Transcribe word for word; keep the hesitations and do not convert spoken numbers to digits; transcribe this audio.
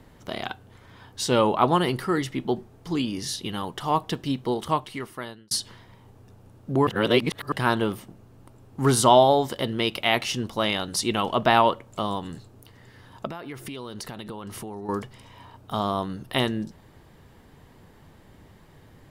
that. So I want to encourage people, please, you know, talk to people, talk to your friends, where they kind of resolve and make action plans, you know, about um, about your feelings kind of going forward, um, and